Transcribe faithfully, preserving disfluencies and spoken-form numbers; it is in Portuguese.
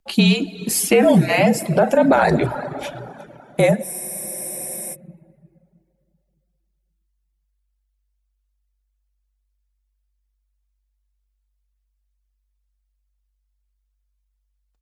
que ser honesto dá trabalho. É.